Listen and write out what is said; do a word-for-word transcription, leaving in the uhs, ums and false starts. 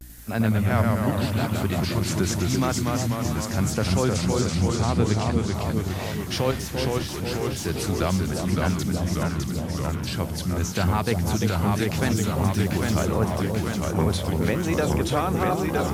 Meine Damen und Herren, Buchstaben für den Schutz des Klimas des Kanzler Scholz, Scholz, Farbe bekämpft. Scholz, Scholz, Scholz, der zusammen mit dem Landwirtschaftsminister Habeck zu den Konsequenzen und dem Urteil. Wenn Sie das getan haben,